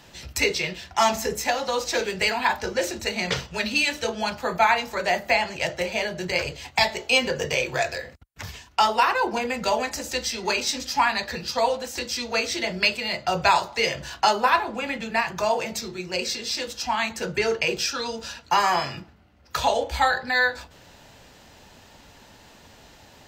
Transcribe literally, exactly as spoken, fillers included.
Teaching, um, to tell those children they don't have to listen to him when he is the one providing for that family at the head of the day, at the end of the day, rather. A lot of women go into situations trying to control the situation and making it about them. A lot of women do not go into relationships trying to build a true um, co-partner